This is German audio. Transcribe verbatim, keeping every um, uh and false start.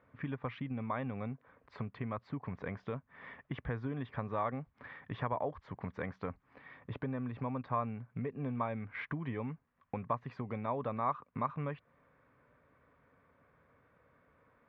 viele verschiedene Meinungen zum Thema Zukunftsängste. Ich persönlich kann sagen, ich habe auch Zukunftsängste. Ich bin nämlich momentan mitten in meinem Studium und was ich so genau danach machen möchte,